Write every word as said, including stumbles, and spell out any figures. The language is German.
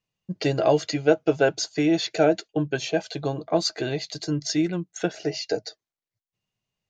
den auf die Wettbewerbsfähigkeit und Beschäftigung ausgerichteten Zielen verpflichtet.